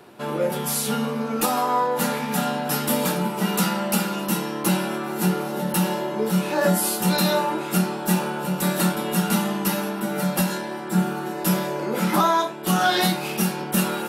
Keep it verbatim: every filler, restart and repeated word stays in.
went too long. With head spin and heartbreak